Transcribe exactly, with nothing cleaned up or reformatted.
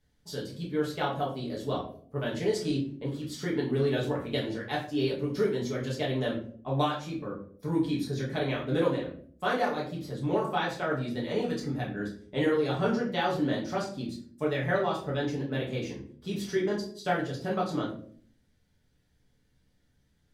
So to keep your scalp healthy as well. Prevention is key, and Keeps treatment really does work. Again, these are F D A-approved treatments. You are just getting them a lot cheaper through Keeps because you're cutting out the middleman. Find out why Keeps has more five-star reviews than any of its competitors, and nearly one hundred thousand men trust Keeps for their hair loss prevention medication. Keeps treatments start at just ten bucks a month.